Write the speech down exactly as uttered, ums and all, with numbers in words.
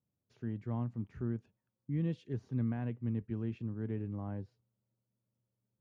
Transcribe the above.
History drawn from truth, Munich is cinematic manipulation rooted in lies.